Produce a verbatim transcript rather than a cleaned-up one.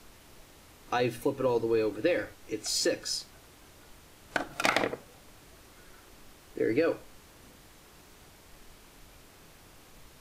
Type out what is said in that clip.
I flip it all the way over there. It's six. There you go.